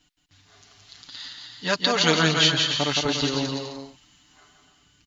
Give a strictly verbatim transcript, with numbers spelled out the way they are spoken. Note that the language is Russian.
Я тоже раньше хорошо делал.